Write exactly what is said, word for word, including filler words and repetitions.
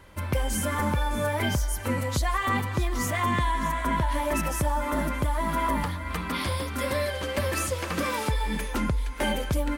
Казалось, сбежать нельзя, а я сказала да, это навсегда. Baby, ты